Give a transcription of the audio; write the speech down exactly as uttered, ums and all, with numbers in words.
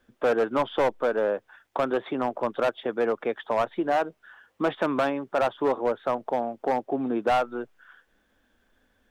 para, não só para quando assinam um contrato saber o que é que estão a assinar, mas também para a sua relação com, com a comunidade